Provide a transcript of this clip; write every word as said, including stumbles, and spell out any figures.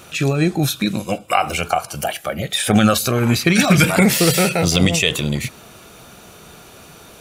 человеку в спину. Ну, надо же как-то дать понять, что мы настроены серьезно. Замечательный фильм.